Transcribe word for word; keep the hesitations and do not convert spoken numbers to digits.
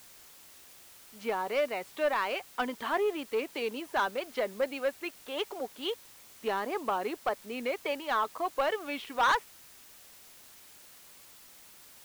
જ્યારે રેસ્ટોરાંએ અણધારી રીતે તેની સામે જન્મદિવસની કેક મૂકી, ત્યારે મારી પત્નીને તેની આંખો પર વિશ્વાસ